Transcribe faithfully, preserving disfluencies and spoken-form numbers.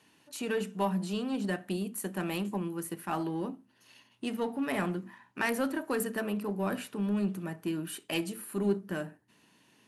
Tiro as bordinhas da pizza também, como você falou, e vou comendo. Mas outra coisa também que eu gosto muito, Matheus, é de fruta.